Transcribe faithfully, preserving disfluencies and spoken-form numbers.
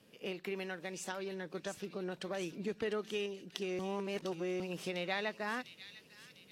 el crimen organizado y el narcotráfico en nuestro país. Yo espero que, que no me toque en general acá